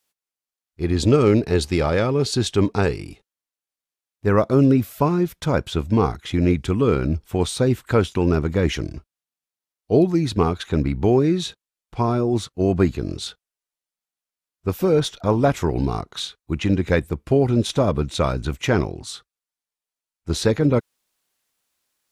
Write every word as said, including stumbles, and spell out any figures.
It is known as the Ayala System A. There are only five types of marks you need to learn for safe coastal navigation. All these marks can be buoys, piles or beacons. The first are lateral marks, which indicate the port and starboard sides of channels. The second are